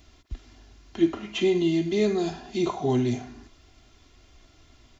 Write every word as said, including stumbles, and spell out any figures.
приключения бена и холли